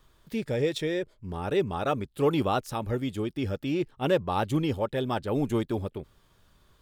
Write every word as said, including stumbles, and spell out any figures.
તે કહે છે, મારે મારા મિત્રોની વાત સાંભળવી જોઈતી હતી અને બાજુની હોટલમાં જવું જોઈતું હતું.